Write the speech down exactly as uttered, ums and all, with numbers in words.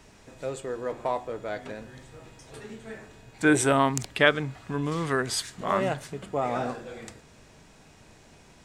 Those were real popular back then. Does um, Kevin remove or? Um, oh yeah, it's, well, I don't,